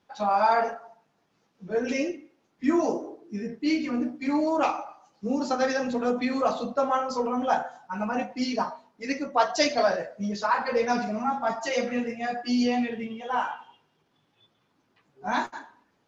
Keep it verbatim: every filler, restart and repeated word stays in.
third welding pure இது p க்கு வந்து பியூரா நூறு சதவீதம் சொல்ற பியூரா சுத்தமானு சொல்றோம்ல அந்த மாதிரி p தான் இதுக்கு பச்சை கலர் நீங்க ஷார்ட்கட் என்ன வச்சுக்கணும்னா பச்சை எப்படி எழுதுவீங்க pa ன்னு எழுதுவீங்களா